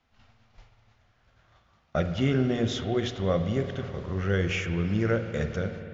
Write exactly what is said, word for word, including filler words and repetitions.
Отдельные свойства объектов окружающего мира — это